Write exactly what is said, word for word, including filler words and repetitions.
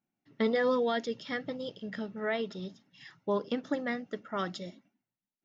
Another water company, Incorporated will implement the project.